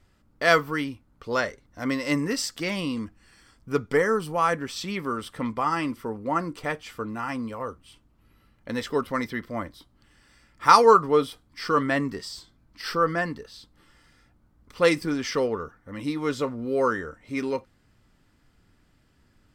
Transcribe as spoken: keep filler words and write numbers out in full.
every play. I mean, in this game, the Bears wide receivers combined for one catch for nine yards, and they scored twenty-three points. Howard was tremendous, tremendous. Played through the shoulder. I mean, he was a warrior. He looked